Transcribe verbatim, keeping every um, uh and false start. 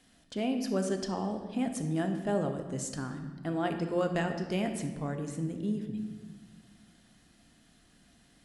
James was a tall, handsome young fellow at this time, and liked to go about to dancing parties in the evening.